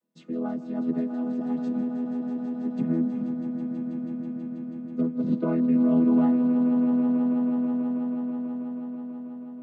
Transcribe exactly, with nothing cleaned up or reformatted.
Just realized the other day when I was actually returning, the, the story being rolled away.